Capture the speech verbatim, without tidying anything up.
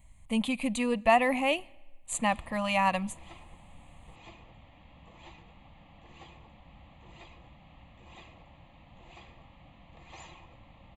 Think you could do it better, hey? Snapped Curly Adams.